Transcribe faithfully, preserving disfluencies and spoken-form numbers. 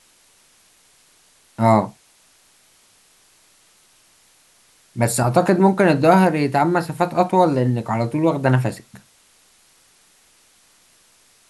اه، بس اعتقد ممكن الظهر يتعمل مسافات اطول لانك على طول واخده نفسك.